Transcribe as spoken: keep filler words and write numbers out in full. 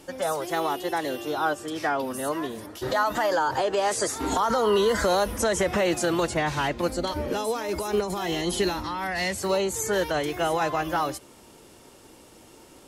四点五千瓦，最大扭矩二十一点五牛米，标配了 A B S、滑动离合这些配置，目前还不知道。那外观的话，延续了 R S V 四的一个外观造型。